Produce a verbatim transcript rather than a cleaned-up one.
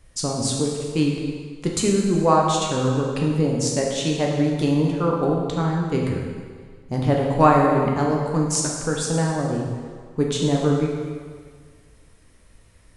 on swift feet. The two who watched her were convinced that she had regained her old-time vigor and had acquired an eloquence of personality which never be